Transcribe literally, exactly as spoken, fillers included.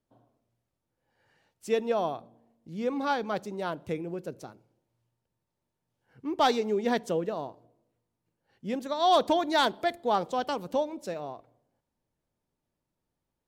chiến nhỏ yếm hai mà chỉ nhàn thèn nó vô chặt chắn唔把嘢用嘢係做咗哦，鹽就講哦，拖人逼慣再得就通這哦，